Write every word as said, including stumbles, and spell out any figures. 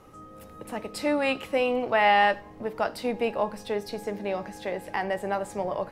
It's like a two-week thing where we've got two big orchestras, two symphony orchestras, and there's another smaller orchestra